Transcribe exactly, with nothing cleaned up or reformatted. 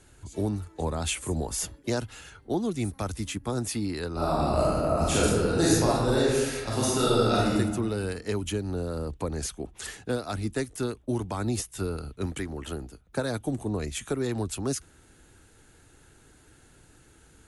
Un oraș frumos. Iar unul din participanții la această dezbatere a fost arhitectul Eugen Pănescu, arhitect urbanist în primul rând, care e acum cu noi și căruia îi mulțumesc